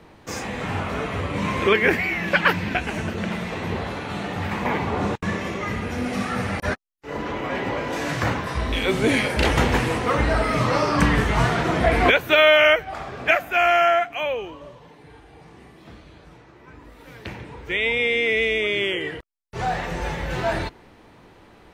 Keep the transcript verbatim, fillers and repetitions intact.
Look at Yes, sir. Yes, sir. Oh. Damn.